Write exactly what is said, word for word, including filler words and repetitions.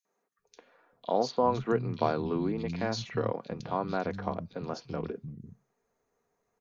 All songs written by Louis Nicastro and Tom Maddicott unless noted.